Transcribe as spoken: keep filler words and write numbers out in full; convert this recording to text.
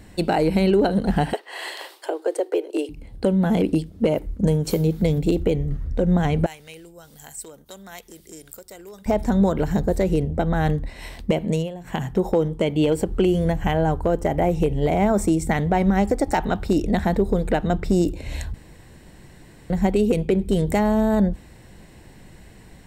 มีใบให้ร่วงนะคะเขาก็จะเป็นอีกต้นไม้อีกแบบหนึ่งชนิดหนึ่งที่เป็นต้นไม้ใบไม่ร่วงนะคะส่วนต้นไม้อื่นๆก็จะร่วงแทบทั้งหมดละค่ะก็จะเห็นประมาณแบบนี้ละค่ะทุกคนแต่เดี๋ยวสปริงนะคะเราก็จะได้เห็นแล้วสีสันใบไม้ก็จะกลับมาผลินะคะทุกคนกลับมาผลินะคะที่เห็นเป็นกิ่งก้าน